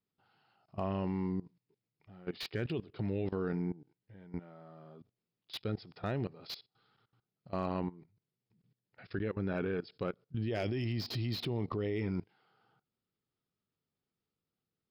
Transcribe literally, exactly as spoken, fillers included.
um, uh, scheduled to come over and and uh, spend some time with us. Um, I forget when that is, but yeah, he's he's doing great, and